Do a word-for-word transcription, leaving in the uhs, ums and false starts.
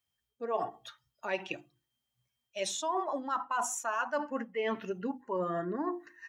Pronto, aqui, ó. É só uma passada por dentro do pano,